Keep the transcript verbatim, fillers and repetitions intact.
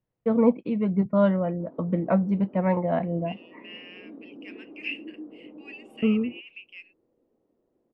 في أغنية ايه بالجيتار ولا بال- قصدي بالكمانجا ولا؟ ب- بالكمانجا. هو لسه مم. قايلها لي كده.